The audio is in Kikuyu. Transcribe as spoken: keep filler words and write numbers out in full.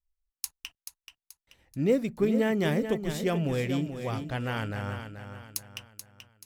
nĩ thikũ inyanya hĩtũku cia mweri wa kanana.